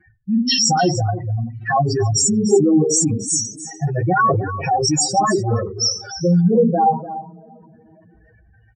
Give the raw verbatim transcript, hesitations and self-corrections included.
Each side diagram houses a single row of seats, and the gallery houses five rows. The whole